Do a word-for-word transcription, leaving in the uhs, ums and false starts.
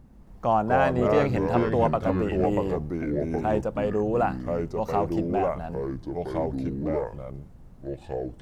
ก่อนหน้านี้ก็ยังเห็นทำตัวปกติดีใครจะไปรู้ล่ะว่าเขาคิดแบบนั้นว่าเขาคิดแบบนั้น